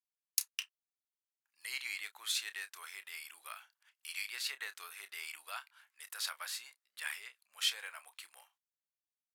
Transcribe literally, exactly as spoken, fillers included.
Nĩ irio irĩkũ ciendetwo hĩndĩ ya iruga? Irio iria ciendetwo hĩndĩ ya iruga nĩ ta cabaci, njahĩ, mũcere na mũkimo.